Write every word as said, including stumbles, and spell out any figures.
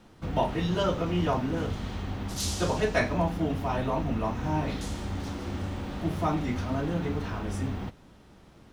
บอกให้เลิกก็ไม่ยอมเลิกจะบอกให้แต่งก็มาฟูมไฟร้องผมร้องไห้กูฟังกี่ครั้งแล้วเรื่องนี้กูถามเลยสิ